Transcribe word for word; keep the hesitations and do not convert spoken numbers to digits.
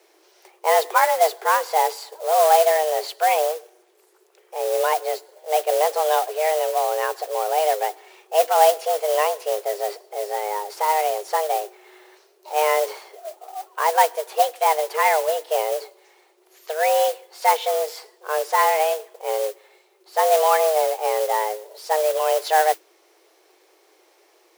And as part of this process, a little later in the spring, and you might just make a mental note here and then we'll announce it more later, but April eighteenth and nineteenth is a, is a uh, Saturday and Sunday. And I'd like to take that entire weekend, three sessions on Saturday and Sunday morning and, and uh, Sunday morning service.